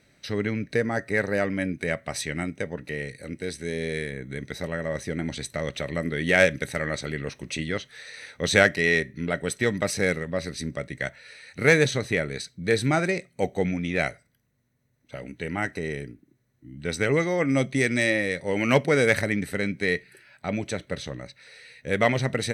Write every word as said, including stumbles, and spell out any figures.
sobre un tema que es realmente apasionante, porque antes de, de empezar la grabación hemos estado charlando y ya empezaron a salir los cuchillos, o sea que la cuestión va a ser, va a ser simpática. Redes sociales, ¿desmadre o comunidad? O sea, un tema que desde luego no tiene o no puede dejar indiferente a muchas personas. Eh, vamos a,